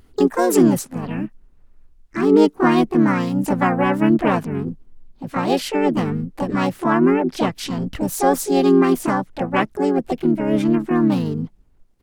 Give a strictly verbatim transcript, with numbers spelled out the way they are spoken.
In closing this letter, I may quiet the minds of our reverend brethren if I assure them that my former objection to associating myself directly with the conversion of Romain